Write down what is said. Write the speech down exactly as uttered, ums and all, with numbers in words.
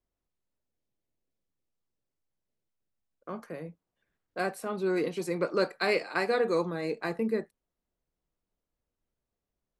Okay. That sounds really interesting, but look, I I gotta go. My I think it